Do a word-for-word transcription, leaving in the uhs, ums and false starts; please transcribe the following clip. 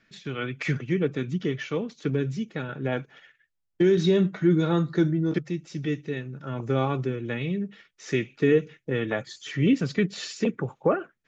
Sur un curieux, là, t'as dit quelque chose. Tu m'as dit quand la deuxième plus grande communauté tibétaine en dehors de l'Inde, c'était euh, la Suisse. Est-ce que tu sais pourquoi?